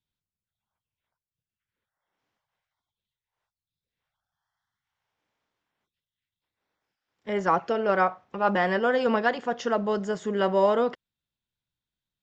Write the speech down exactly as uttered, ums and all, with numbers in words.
Esatto, allora va bene, allora io magari faccio la bozza sul lavoro.